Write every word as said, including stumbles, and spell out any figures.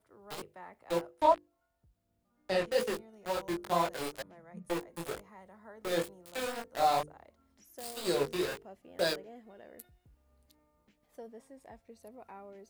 right back up. And this is what we call a my right side, so I had hardly any left on the left side. So puffy, and I was like, eh, whatever. So this is after several hours